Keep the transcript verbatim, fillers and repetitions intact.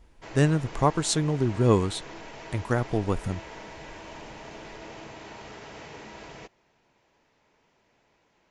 Then at the proper signal they rose and grappled with him.